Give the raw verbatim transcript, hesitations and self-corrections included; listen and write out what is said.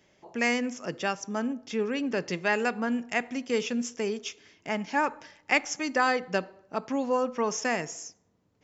plans adjustment during the development application stage and help expedite the approval process.